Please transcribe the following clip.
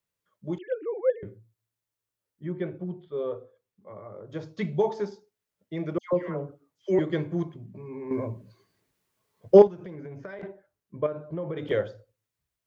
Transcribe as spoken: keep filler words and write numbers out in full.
which has no value. You can put uh, uh, just tick boxes in the document, or you can put um, all the things inside, but nobody cares.